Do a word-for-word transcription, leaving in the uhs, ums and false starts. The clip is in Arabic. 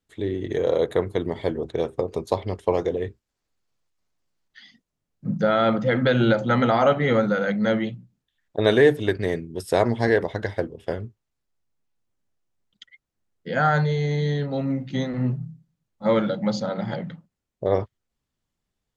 في آه، كام فيلم حلو كده، فتنصحني اتفرج عليه؟ انت بتحب الافلام العربي ولا الاجنبي؟ انا ليا في الاتنين، بس اهم حاجه يبقى حاجه حلوه، فاهم؟ يعني ممكن اقول لك مثلا على حاجه. اه.